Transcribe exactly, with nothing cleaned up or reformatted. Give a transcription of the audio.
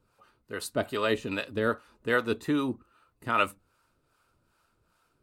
There's speculation that they're they're the two kind of